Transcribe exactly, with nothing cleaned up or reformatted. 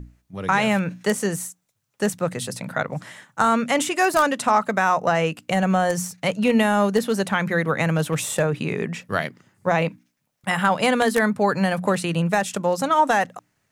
What a I am, this is, this book is just incredible. Um, and she goes on to talk about, like, enemas. You know, this was a time period where enemas were so huge. Right. Right. And how enemas are important, and, of course, eating vegetables and all that